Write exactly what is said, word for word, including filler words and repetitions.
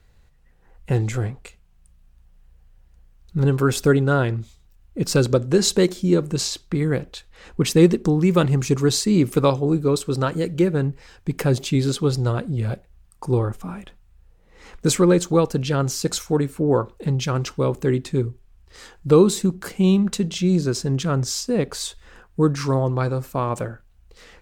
and drink. And then in verse thirty-nine, it says, "But this spake he of the Spirit, which they that believe on him should receive, for the Holy Ghost was not yet given, because Jesus was not yet glorified." This relates well to John six forty-four and John twelve thirty-two. Those who came to Jesus in John six were drawn by the Father.